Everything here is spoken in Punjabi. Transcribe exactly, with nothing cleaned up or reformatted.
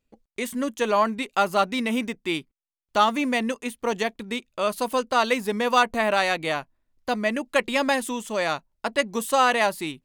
ਇਸ ਨੂੰ ਚਲਾਉਣ ਦੀ ਆਜ਼ਾਦੀ ਨਹੀਂ ਦਿੱਤੀ ਤਾਂ ਵੀ ਮੈਨੂੰ ਇਸ ਪ੍ਰੋਜੈਕਟ ਦੀ ਅਸਫ਼ਲਤਾ ਲਈ ਜ਼ਿੰਮੇਵਾਰ ਠਹਿਰਾਇਆ ਗਿਆ ਤਾਂ ਮੈਨੂੰ ਘਟੀਆ ਮਹਿਸੂਸ ਹੋਇਆ ਅਤੇ ਗੁੱਸਾ ਆ ਰਿਹਾ ਸੀ।